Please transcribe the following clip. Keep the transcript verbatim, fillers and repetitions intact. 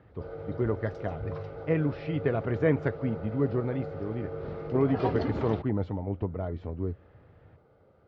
di quello che accade è l'uscita e la presenza qui di due giornalisti, devo dire, non lo dico perché sono qui, ma insomma molto bravi, sono due